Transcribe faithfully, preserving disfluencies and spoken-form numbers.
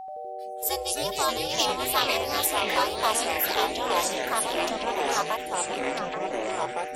زندگی واقعی شما ثمره از راه‌های مصرفی انجام دهید.